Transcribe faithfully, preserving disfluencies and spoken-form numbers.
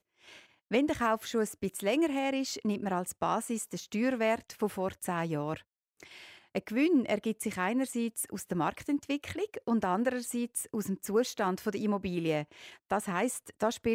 Wenn der Kauf schon ein bisschen länger her ist, nimmt man als Basis den Steuerwert von vor zehn Jahren. Ein Gewinn ergibt sich einerseits aus der Marktentwicklung und andererseits aus dem Zustand der Immobilie. Das heisst, da spielt